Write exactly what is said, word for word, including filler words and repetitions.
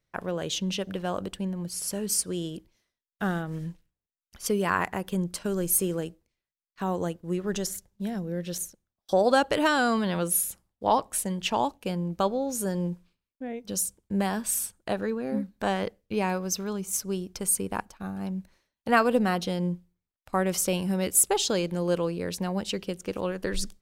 that relationship developed between them was so sweet. Um, so yeah, I, I can totally see like how like we were just, yeah, we were just holed up at home, and it was walks and chalk and bubbles and right. just mess everywhere. Mm. But yeah, it was really sweet to see that time. And I would imagine part of staying home, especially in the little years. Now, once your kids get older, there's